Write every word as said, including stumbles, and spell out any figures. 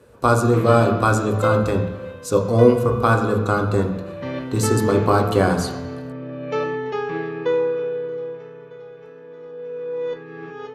Positive vibe, positive content. So Om for positive content. This is my podcast.